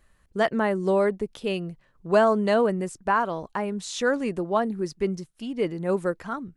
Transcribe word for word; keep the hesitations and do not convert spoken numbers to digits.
Let my lord the king well know in this battle I am surely the one who has been defeated and overcome.